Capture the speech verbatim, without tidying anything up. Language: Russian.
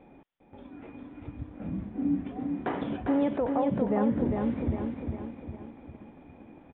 Нету, нету, а у тебя?